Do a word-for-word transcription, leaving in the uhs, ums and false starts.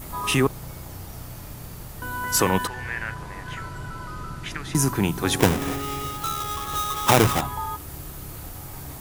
気はその透明な輝きをひとしずくに閉じ込めてはるか